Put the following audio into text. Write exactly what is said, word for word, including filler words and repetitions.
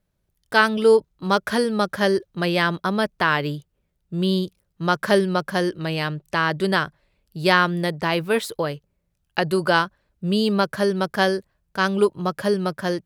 ꯀꯥꯡꯂꯨꯞ ꯃꯈꯜ ꯃꯈꯜ ꯃꯌꯥꯝ ꯑꯃ ꯇꯥꯔꯤ, ꯃꯤ ꯃꯈꯜ ꯃꯈꯜ ꯃꯌꯥꯝ ꯇꯥꯗꯨꯅ ꯌꯥꯝꯅ ꯗꯥꯏꯕꯔꯁ ꯑꯣꯏ, ꯑꯗꯨꯒ ꯃꯤ ꯃꯈꯜ ꯃꯈꯜ ꯀꯥꯡꯂꯨꯞ ꯃꯈꯜ ꯃꯈꯜ